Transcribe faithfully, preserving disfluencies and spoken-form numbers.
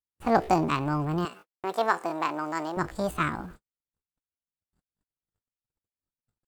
สรุปตื่นแปดโมงแล้วเนี่ยเมื่อกี้บอกตื่นแปดโมงตอนนี้บอกพี่สาว